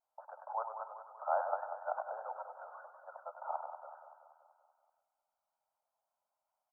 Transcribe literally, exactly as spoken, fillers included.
auf den kurzen, drei verschiedene Abbildungen des Richters vertraten wird.